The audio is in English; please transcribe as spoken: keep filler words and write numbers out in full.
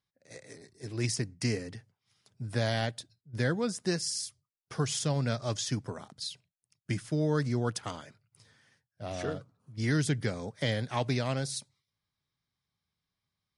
at least it did, that there was this persona of super ops before your time uh, sure. years ago. And I'll be honest,